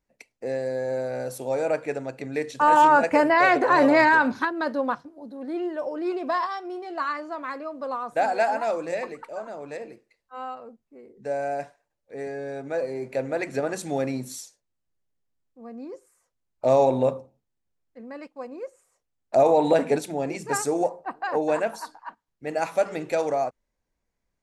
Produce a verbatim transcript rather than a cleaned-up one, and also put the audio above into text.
آه صغيره كده ما كملتش، تحس اه انها كان كانت قاعد تتورم عليها كده. محمد ومحمود. قولي لي قولي لي بقى مين اللي عزم عليهم لا بالعصير؟ لا انا اقولها لك، انا اقولها لك. اه اوكي. ده آه ما- كان ملك زمان اسمه ونيس. ونيس؟ اه والله. الملك ونيس؟ اه والله كان اسمه ايه ونيس، بس ده؟ هو هو نفسه من احفاد من كورة.